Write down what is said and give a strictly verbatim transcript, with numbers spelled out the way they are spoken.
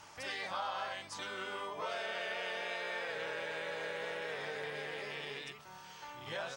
behind to wait. Yes,